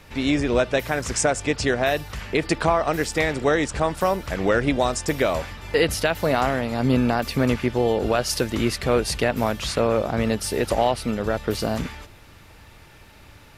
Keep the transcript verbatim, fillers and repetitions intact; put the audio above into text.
It'd be easy to let that kind of success get to your head if Dakar understands where he's come from and where he wants to go. It's definitely honoring. I mean, not too many people west of the East Coast get much, so I mean, it's it's awesome to represent.